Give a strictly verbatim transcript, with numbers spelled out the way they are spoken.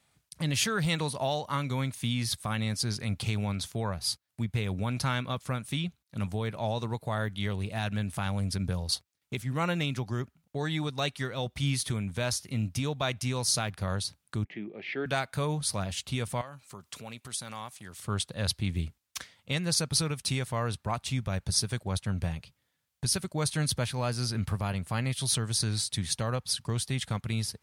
And Assure handles all ongoing fees, finances, and K ones for us. We pay a one-time upfront fee and avoid all the required yearly admin filings and bills. If you run an angel group or you would like your L Ps to invest in deal-by-deal sidecars, go to assure.co slash TFR for twenty percent off your first S P V. And this episode of T F R is brought to you by Pacific Western Bank. Pacific Western specializes in providing financial services to startups, growth stage companies,